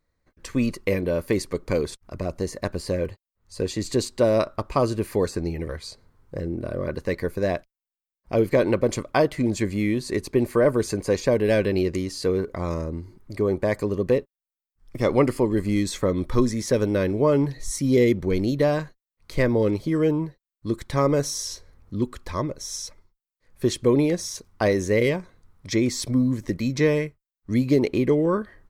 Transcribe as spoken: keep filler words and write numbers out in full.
tweet and a Facebook post about this episode. So she's just uh, a positive force in the universe, and I wanted to thank her for that. Uh, we've gotten a bunch of iTunes reviews. It's been forever since I shouted out any of these, so um, going back a little bit. I got wonderful reviews from Posey seven nine one, C A Buenida, Camon Hiran, Luke Thomas, Luke Thomas, Fishbonius, Isaiah, J Smooth the D J, Regan Ador,